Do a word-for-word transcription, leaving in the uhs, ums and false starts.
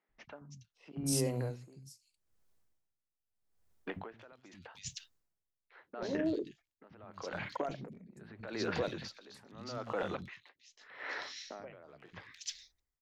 ¿Está? Sí, venga, sí. Le cuesta la pista. No, mentira, Uh, no se la va a cobrar. ¿Cuál? Yo soy cálido, ¿Cuál? yo soy cálido. No le va a cobrar la pista. No le va a Bueno, cobrar la pista.